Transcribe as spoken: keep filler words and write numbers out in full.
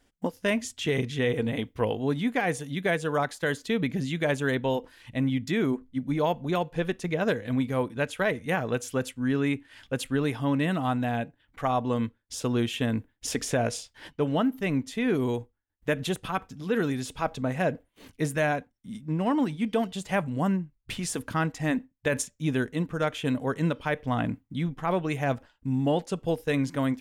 Well, thanks, J J and April. Well, you guys, you guys are rock stars too, because you guys are able, and you do. You, we all, we all pivot together, and we go. That's right. Yeah, let's let's really let's really hone in on that problem, solution, success. The one thing too that just popped, literally just popped to my head, is that normally you don't just have one piece of content that's either in production or in the pipeline. You probably have multiple things going